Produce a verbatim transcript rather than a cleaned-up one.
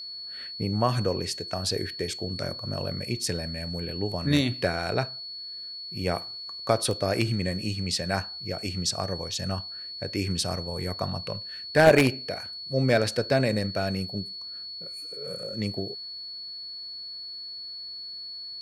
niin mahdollistetaan se yhteiskunta, joka me olemme itsellemme ja muille luvanneet niin. täällä. Ja katsotaan ihminen ihmisenä ja ihmisarvoisena, ja että ihmisarvo on jakamaton. Tämä riittää. Mun mielestä tän enempää niin kuin, niin kuin